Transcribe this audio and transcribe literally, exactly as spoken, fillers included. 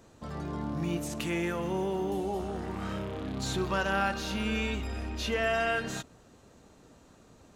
見つけよう素晴らしいチャンス